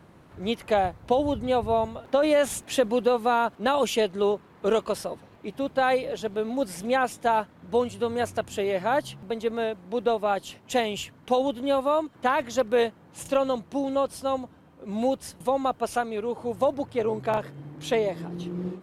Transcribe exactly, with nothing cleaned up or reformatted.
nitkę południową. To jest przebudowa na osiedlu Rokosowym. I tutaj, żeby móc z miasta bądź do miasta przejechać, będziemy budować część południową, tak żeby stroną północną móc dwoma pasami ruchu w obu kierunkach przejechać.